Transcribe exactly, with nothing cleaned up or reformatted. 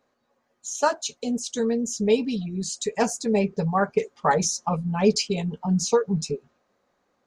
Such instruments may be used to estimate the market price of Knightian uncertainty.